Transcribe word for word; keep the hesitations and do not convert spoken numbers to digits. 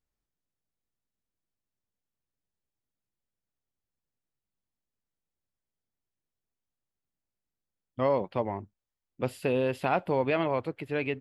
اه طبعا. بس آه، ساعات هو بيعمل غلطات كتيرة